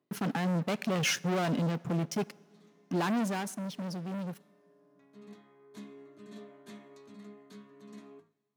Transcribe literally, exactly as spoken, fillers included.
von einem Backlash hören in der Politik. Lange saßen nicht mehr so wenige